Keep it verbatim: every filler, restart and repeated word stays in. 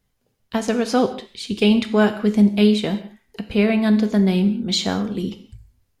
As a result, she gained work within Asia, appearing under the name Michelle Lee.